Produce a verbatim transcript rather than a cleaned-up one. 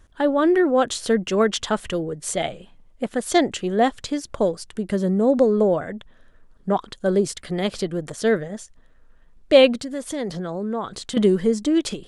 I wonder what Sir George Tufto would say if a sentry left his post because a noble lord, not the least connected with the service, begged the sentinel not to do his duty.